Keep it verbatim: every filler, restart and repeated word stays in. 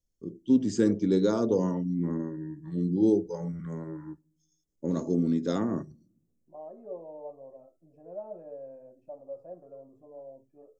tu ti senti legato a un, a un luogo, a una, a una comunità? Ma io allora, in generale, diciamo da sempre, da quando sono più,